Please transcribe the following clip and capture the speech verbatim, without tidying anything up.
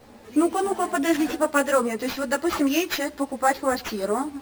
Ну-ка, ну-ка, подождите поподробнее. То есть вот, допустим, едет человек покупать квартиру,